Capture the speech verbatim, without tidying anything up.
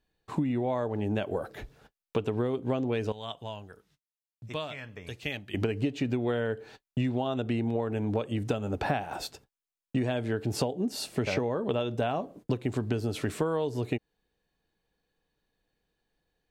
who you are when you network. But the road, runway is a lot longer. It but can be. It can be. But it gets you to where you want to be more than what you've done in the past. You have your consultants, for okay. sure, without a doubt, looking for business referrals, looking